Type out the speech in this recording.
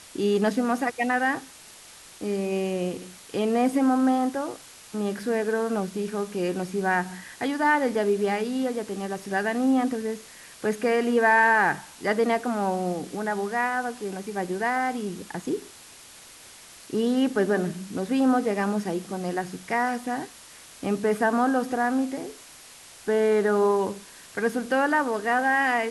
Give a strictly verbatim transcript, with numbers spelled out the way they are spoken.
y nos fuimos a Canadá. Eh, en ese momento, mi ex suegro nos dijo que él nos iba a ayudar, él ya vivía ahí, él ya tenía la ciudadanía, entonces, pues que él iba, ya tenía como un abogado que nos iba a ayudar y así. Y pues bueno, nos fuimos, llegamos ahí con él a su casa, empezamos los trámites, pero resultó la abogada